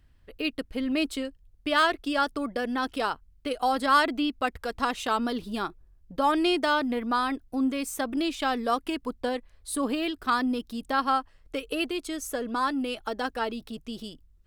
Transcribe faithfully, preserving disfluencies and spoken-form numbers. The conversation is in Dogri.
हिट फिल्में च प्यार किया तो डरना क्या ते औजार दी पटकथा शामल हियां, दौनें दा निर्माण उं'दे सभनें शा लौह्के पुत्तर सोहेल खान ने कीता हा ते एह्‌दे च सलमान ने अदाकारी कीती ही।